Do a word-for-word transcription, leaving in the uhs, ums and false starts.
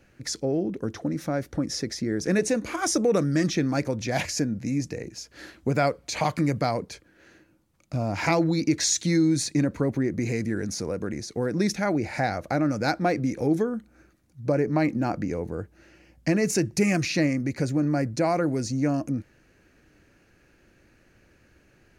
It's old, or twenty-five point six years. And it's impossible to mention Michael Jackson these days without talking about uh, how we excuse inappropriate behavior in celebrities, or at least how we have. I don't know. That might be over, but it might not be over. And it's a damn shame, because when my daughter was young,